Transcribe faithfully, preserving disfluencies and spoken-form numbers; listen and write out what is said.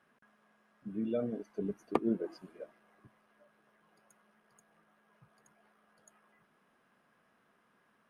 Wie lange ist der letzte Ölwechsel her?